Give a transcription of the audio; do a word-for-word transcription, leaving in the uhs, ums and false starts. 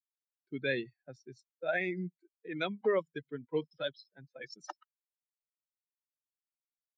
today has designed a number of different prototypes and sizes.